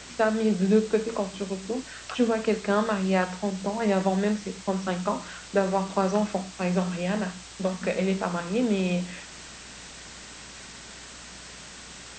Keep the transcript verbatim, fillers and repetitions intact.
Ça mise de l'autre côté quand tu retournes, tu vois quelqu'un marié à trente ans et avant même ses trente-cinq ans d'avoir trois enfants. Par exemple, Rihanna. Donc, elle n'est pas mariée, mais